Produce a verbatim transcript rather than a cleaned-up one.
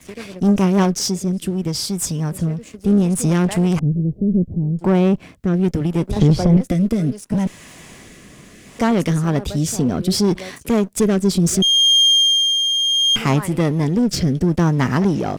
应该要事先注意的事情啊，从低年级要注意孩子的生活常规到阅读力的提升等等。那刚刚有一个很好的提醒哦，就是在接到咨询师孩子的能力程度到哪里哦？